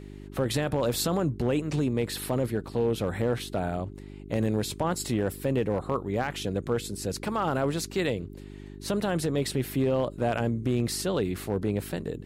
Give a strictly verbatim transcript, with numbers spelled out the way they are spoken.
For example, if someone blatantly makes fun of your clothes or hairstyle, and in response to your offended or hurt reaction, the person says, "Come on, I was just kidding," sometimes it makes me feel that I'm being silly for being offended.